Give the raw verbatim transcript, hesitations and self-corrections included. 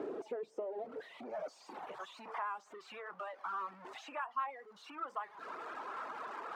her soul. Yes. She passed this year, but um, she got hired and she was like